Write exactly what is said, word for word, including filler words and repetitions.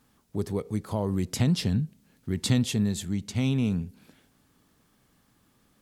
with what we call retention. Retention is retaining